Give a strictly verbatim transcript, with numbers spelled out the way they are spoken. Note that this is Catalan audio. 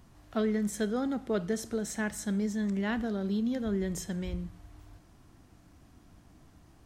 El llançador no pot desplaçar-se més enllà de la línia del llançament.